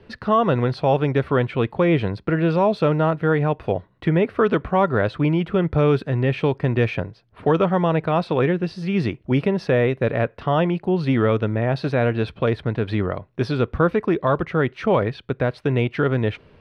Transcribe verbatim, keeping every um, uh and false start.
It's common when solving differential equations, but it is also not very helpful. To make further progress, we need to impose initial conditions. For the harmonic oscillator, this is easy. We can say that at time equals zero, the mass is at a displacement of zero. This is a perfectly arbitrary choice, but that's the nature of initial